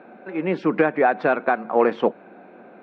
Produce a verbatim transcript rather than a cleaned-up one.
Ini sudah diajarkan oleh Sok.